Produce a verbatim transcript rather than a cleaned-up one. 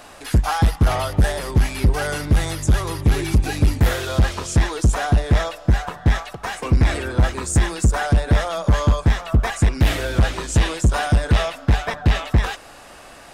I thought that we were meant to be. Your love was suicide up. For me, your love is suicide up. To me, your love is suicide up.